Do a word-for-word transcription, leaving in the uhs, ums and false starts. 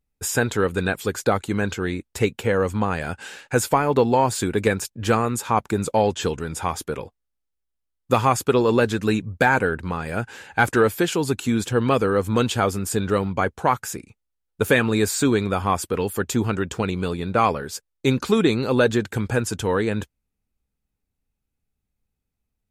The center of the Netflix documentary, Take Care of Maya, has filed a lawsuit against Johns Hopkins All Children's Hospital. The hospital allegedly battered Maya after officials accused her mother of Munchausen syndrome by proxy. The family is suing the hospital for two hundred twenty million dollars, including alleged compensatory and